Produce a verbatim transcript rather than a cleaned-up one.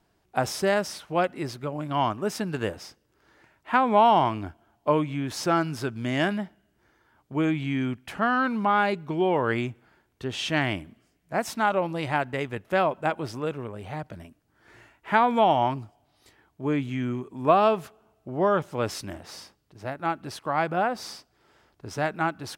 Assess what is going on. Listen to this. How long, O you sons of men, will you turn my glory to shame? That's not only how David felt, that was literally happening. How long will you love worthlessness? Does that not describe us? Does that not describe